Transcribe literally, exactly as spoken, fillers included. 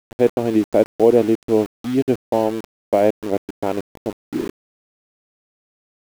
fällt noch in die Zeit vor der Liturgiereform des Zweiten Vatikanischen Konzils.